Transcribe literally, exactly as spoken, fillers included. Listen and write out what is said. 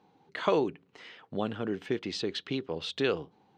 code. one hundred fifty-six people still